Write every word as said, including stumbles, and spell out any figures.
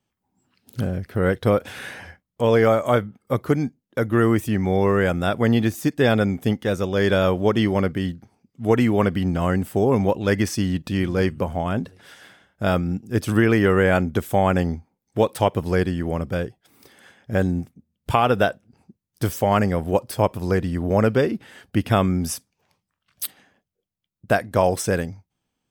Yeah, correct. I, Ollie, I, I, I couldn't agree with you more around that. When you just sit down and think as a leader, what do you want to be, what do you want to be known for, and what legacy do you leave behind? Um, it's really around defining what type of leader you want to be. And part of that defining of what type of leader you want to be becomes that goal setting.